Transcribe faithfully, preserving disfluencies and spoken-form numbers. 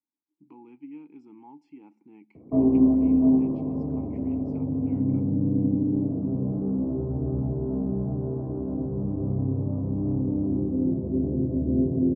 Bolivia is a multi-ethnic, majority indigenous country in South America.